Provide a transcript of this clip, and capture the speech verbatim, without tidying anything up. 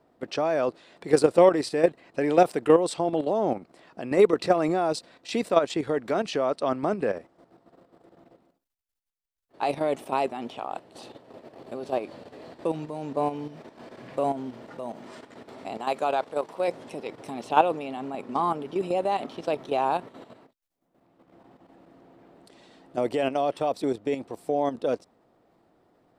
a child because authorities said that he left the girls home alone. A neighbor telling us she thought she heard gunshots on Monday. I heard five gunshots. It was like boom, boom, boom, boom, boom. And I got up real quick because it kind of startled me, and I'm like, Mom, did you hear that? And she's like, yeah. Now again, an autopsy was being performed uh,